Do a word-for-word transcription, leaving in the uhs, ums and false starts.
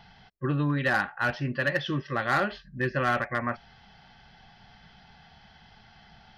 produirà els interessos legals des de la reclamació.